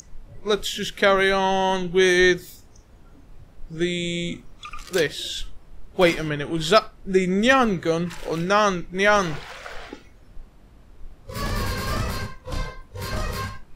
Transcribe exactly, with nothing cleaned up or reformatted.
let's just carry on with the this. Wait a minute, was that the Nyan gun or Nan Nyan?